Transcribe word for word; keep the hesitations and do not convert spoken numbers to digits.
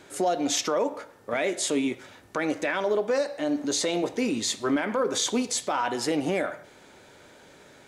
flood and stroke, right? So you bring it down a little bit, and the same with these. Remember, the sweet spot is in here.